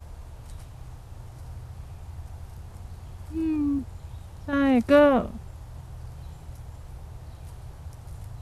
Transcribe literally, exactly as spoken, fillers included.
อืมใช่ก็